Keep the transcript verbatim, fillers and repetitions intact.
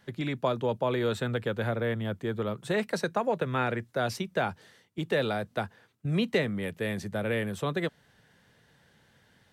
kilpailtua paljon ja sen takia tehdään reeniä tietyllä. Se ehkä se tavoite määrittää sitä itsellä, että miten mie teen sitä reeniä. Se on tekemään